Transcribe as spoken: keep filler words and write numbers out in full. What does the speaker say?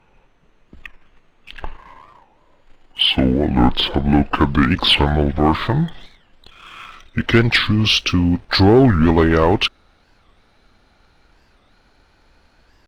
So let's have a look at the external version. You can choose to draw your layout